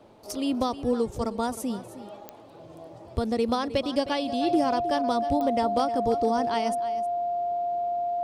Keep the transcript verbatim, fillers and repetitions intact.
lima puluh formasi. Penerimaan P tiga K ini diharapkan mampu menambah kebutuhan A S